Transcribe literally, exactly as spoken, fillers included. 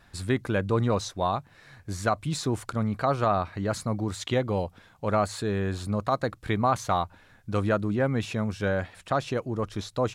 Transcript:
zwykle doniosła, z zapisów kronikarza jasnogórskiego oraz z notatek prymasa dowiadujemy się, że w czasie uroczystości